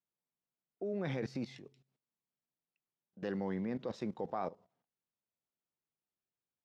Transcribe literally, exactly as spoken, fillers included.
un ejercicio del movimiento asincopado